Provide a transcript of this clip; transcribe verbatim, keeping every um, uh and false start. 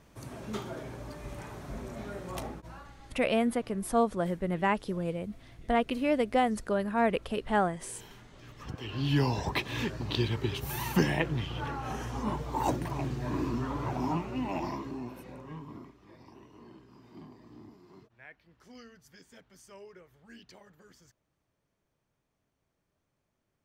After Anzac and Sovla had been evacuated, but I could hear the guns going hard at Cape Helles. Let the yolk get a bit fattening. That concludes this episode of Retard versus